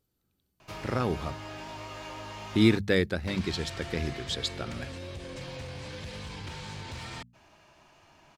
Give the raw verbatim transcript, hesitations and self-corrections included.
Rauha. Piirteitä henkisestä kehityksestämme.